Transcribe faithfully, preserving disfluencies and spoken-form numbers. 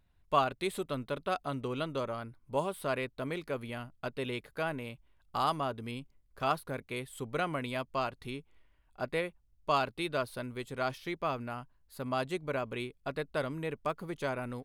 ਭਾਰਤੀ ਸੁਤੰਤਰਤਾ ਅੰਦੋਲਨ ਦੌਰਾਨ ਬਹੁਤ ਸਾਰੇ ਤਮਿਲ ਕਵੀਆਂ ਅਤੇ ਲੇਖਕਾਂ ਨੇ ਆਮ ਆਦਮੀ, ਖ਼ਾਸ ਕਰਕੇ ਸੁਬਰਾਮਣੀਆ ਭਾਰਥੀ ਅਤੇ ਭਾਰਤੀਦਾਸਨ ਵਿੱਚ ਰਾਸ਼ਟਰੀ ਭਾਵਨਾ, ਸਮਾਜਿਕ ਬਰਾਬਰੀ ਅਤੇ ਧਰਮ ਨਿਰਪੱਖ ਵਿਚਾਰਾਂ ਨੂੰ